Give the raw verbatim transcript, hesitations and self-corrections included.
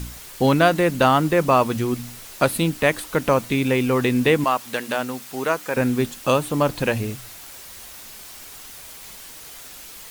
ਉਨ੍ਹਾਂ ਦੇ ਦਾਨ ਦੇ ਬਾਵਜੂਦ ਅਸੀਂ ਟੈਕਸ ਕਟੌਤੀ ਲਈ ਲੋੜੀਂਦੇ ਮਾਪਦੰਡਾਂ ਨੂੰ ਪੂਰਾ ਕਰਨ ਵਿੱਚ ਅਸਮਰਥ ਰਹੇ।